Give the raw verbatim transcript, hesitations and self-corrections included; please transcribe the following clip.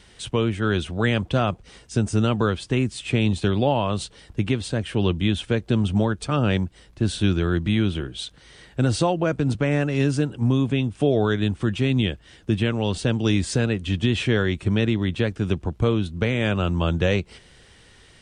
Exposure is ramped up since a number of states changed their laws to give sexual abuse victims more time to sue their abusers. An assault weapons ban isn't moving forward in Virginia. The General Assembly's Senate Judiciary Committee rejected the proposed ban on Monday.